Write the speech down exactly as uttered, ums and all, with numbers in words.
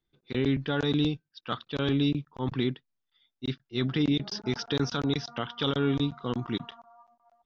hereditarily structurally complete if every its extension is structurally complete.